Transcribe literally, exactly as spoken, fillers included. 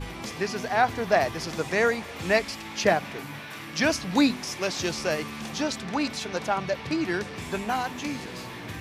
This is after that. This is the very next chapter. Just weeks, let's just say, just weeks from the time that Peter denied Jesus.